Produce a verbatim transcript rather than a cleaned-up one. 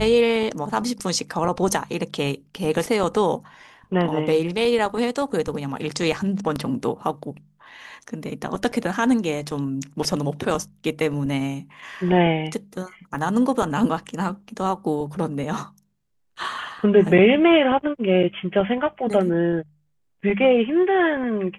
매일 뭐 삼십 분씩 걸어보자 이렇게 계획을 세워도 어, 네네. 매일매일이라고 해도 그래도 그냥 막 일주일에 한 번 정도 하고 근데 일단 어떻게든 하는 게 좀 뭐 저는 목표였기 때문에 네. 어쨌든 안 하는 것보다 나은 것 같긴 하기도 하고 그렇네요. 근데 아이고. 매일매일 하는 게 진짜 네. 생각보다는 되게 힘든